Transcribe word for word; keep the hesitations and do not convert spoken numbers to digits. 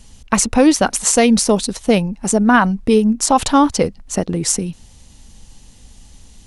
"I suppose that's the same sort of thing as a man being soft-hearted," said Lucy.